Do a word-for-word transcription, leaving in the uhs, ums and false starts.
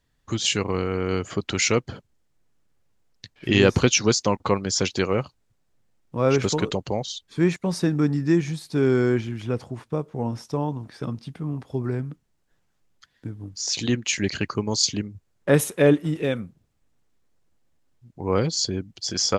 coup sur euh, Photoshop. Et Puis, après, tu vois, c'était encore le message d'erreur. ouais, Je sais mais je pas ce que pense, t'en penses. oui, je pense que c'est une bonne idée, juste euh, je, je la trouve pas pour l'instant, donc c'est un petit peu mon problème. Mais bon. Slim, tu l'écris comment, Slim? S L I M. Ouais, c'est c'est ça.